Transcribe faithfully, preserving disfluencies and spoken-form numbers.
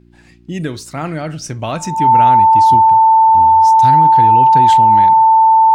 ide u stranu, ja ću se baciti i obraniti, super. Stanimo je kad je lopta išla u mene.